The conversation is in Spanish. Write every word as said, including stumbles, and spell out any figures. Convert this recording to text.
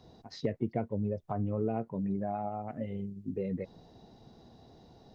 asiática, comida española, comida eh, de, de